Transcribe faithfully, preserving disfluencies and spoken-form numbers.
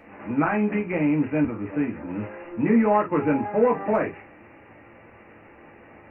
ninety games into the season, New York was in fourth place